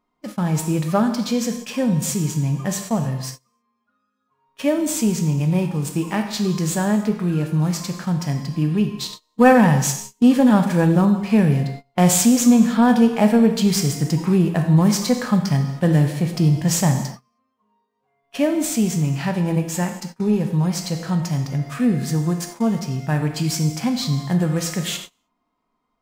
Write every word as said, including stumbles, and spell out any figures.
Defines the advantages of kiln seasoning as follows. Kiln seasoning enables the actually desired degree of moisture content to be reached, whereas, even after a long period, air seasoning hardly ever reduces the degree of moisture content below fifteen percent. Kiln seasoning having an exact degree of moisture content improves a wood's quality by reducing tension and the risk of sh